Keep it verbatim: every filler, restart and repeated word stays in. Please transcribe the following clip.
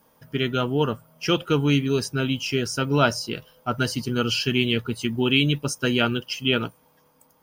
переговоров четко выявилось наличие согласия относительно расширения категории непостоянных членов.